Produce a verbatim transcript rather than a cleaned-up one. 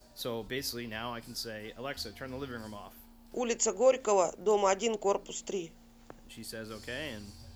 So basically now I can say, Alexa, turn the living room off. Улица Горького, дом один, корпус три. She says okay, and